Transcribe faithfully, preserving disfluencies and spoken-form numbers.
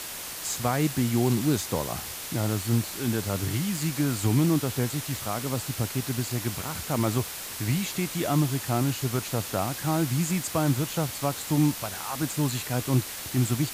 Zwei Billionen U S-Dollar. Ja, das sind in der Tat riesige Summen und da stellt sich die Frage, was die Pakete bisher gebracht haben. Also wie steht die amerikanische Wirtschaft da, Karl? Wie sieht es beim Wirtschaftswachstum, bei der Arbeitslosigkeit und dem so wichtigen